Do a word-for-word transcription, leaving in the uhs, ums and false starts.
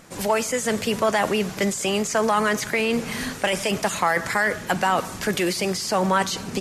voices and people that we've been seeing so long on screen, but I think the hard part about producing so much